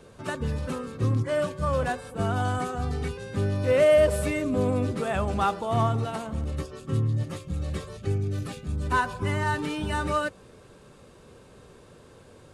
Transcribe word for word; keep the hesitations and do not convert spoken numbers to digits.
Dentro do meu coração, esse mundo é uma bola. Até a minha amor